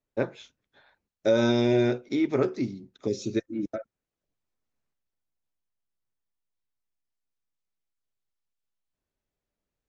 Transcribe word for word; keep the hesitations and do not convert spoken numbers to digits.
Sabes? Ah, e pronto, e considero. e-